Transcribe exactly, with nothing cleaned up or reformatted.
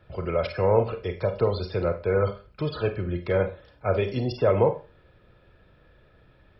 de la Chambre et quatorze sénateurs, tous républicains, avaient initialement